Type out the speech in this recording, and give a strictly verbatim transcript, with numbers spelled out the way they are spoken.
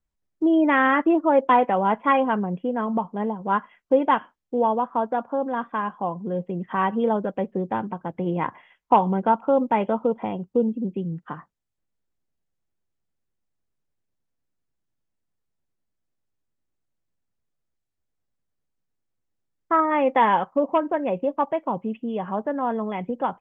มีนะพี่เคยไปแต่ว่าใช่ค่ะเหมือนที่น้องบอกนั่นแหละว่าเฮ้ยแบบกลัวว่าเขาจะเพิ่มราคาของหรือสินค้าที่เราจะไปซื้อตามปกติอ่ะของมันก็เพิ่มไปก็คือแพงขึ้นจริงๆค่ะใช่แต่คือคนส่วนใหญ่ที่เขาไปเกาะพีพีอ่ะเขาจะนอนโรงแรมที่เกาะ